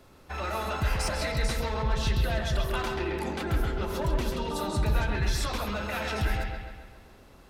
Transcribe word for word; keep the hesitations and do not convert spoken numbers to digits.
Соседи с форума считают, что ад перекуплен, но фонд сдулся с годами лишь соком накачан.